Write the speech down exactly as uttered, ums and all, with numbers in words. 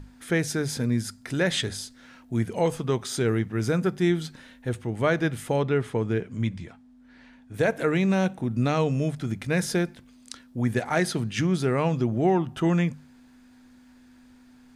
faces and his clashes with Orthodox uh, representatives have provided fodder for the media. That arena could now move to the Knesset, with the eyes of Jews around the world turning